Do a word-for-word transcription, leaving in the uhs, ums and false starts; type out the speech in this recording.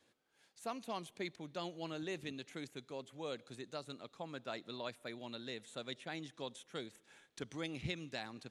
Sometimes people don't want to live in the truth of God's word because it doesn't accommodate the life they want to live. So they change God's truth to bring him down, to